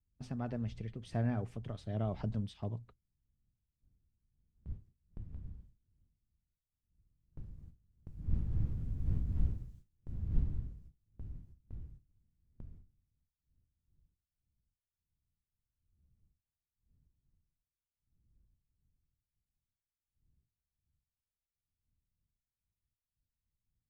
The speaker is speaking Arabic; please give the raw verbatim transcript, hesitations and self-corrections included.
مثلا بعد ما اشتريته بسنة او فترة قصيرة او حد من صحابك؟